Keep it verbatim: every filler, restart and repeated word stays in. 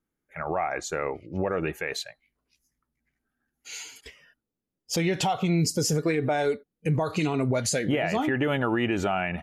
can arise. So what are they facing? So you're talking specifically about embarking on a website redesign? Yeah, if you're doing a redesign,